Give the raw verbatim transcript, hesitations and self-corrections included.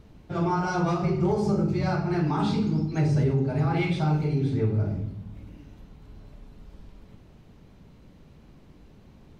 हमारा वह भी दो सौ रुपया अपने मासिक रूप में सहयोग करें और एक साल के लिए सहयोग करें।